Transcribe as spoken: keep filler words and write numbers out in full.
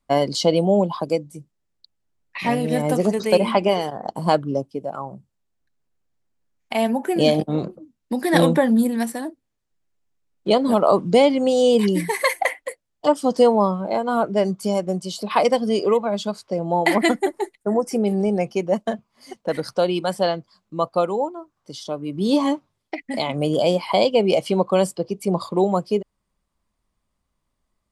الشاليمو والحاجات دي. حاجة يعني غير عايزاك تختاري تقليدية. حاجة هبلة كده او آه ممكن. يعني. ممكن اقول مم. برميل مثلا. يا نهار أب- برميل. يا فاطمة يا نهار، ده انت ده انت مش تلحقي تاخدي ربع شفطة يا ماما. تموتي مننا كده. طب اختاري مثلا مكرونة تشربي بيها، اعملي اي حاجة، بيبقى في مكرونة سباكيتي مخرومة كده.